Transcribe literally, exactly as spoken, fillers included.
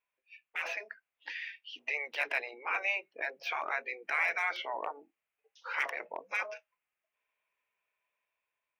nothing. He didn't get any money, and so I didn't either, so I'm happy about that.